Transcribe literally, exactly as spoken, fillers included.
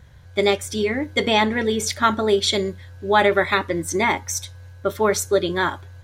The next year, the band released compilation "Whatever Happens Next" before splitting up.